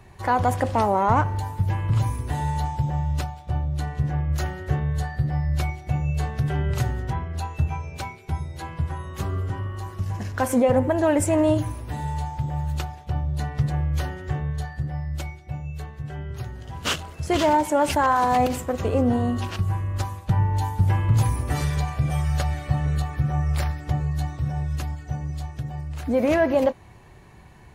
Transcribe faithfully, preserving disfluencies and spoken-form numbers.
ke atas kepala. Kasih jarum pentul di sini. Sudah selesai seperti ini. Jadi bagian depan